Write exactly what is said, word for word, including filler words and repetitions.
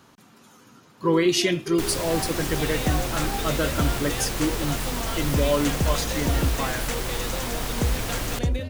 Croatian troops also contributed in other conflicts to involve Austrian Empire.